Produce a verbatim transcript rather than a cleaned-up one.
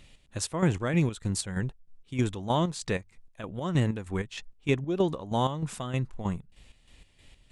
As far as writing was concerned, he used a long stick, at one end of which he had whittled a long, fine point.